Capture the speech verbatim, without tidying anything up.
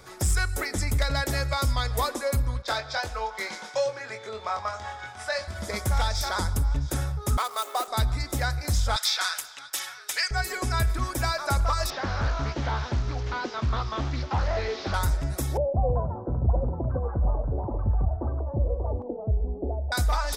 Say pretty girl, I never mind what them do, cha-cha no game. Oh, me little mama, say take caution. Mama, papa, give your instruction. Never you not do that a passion. Because you are a mama, be a nation.